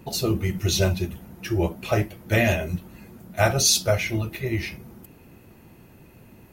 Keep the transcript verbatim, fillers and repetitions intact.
Also be presented to a pipe band at a special occasion.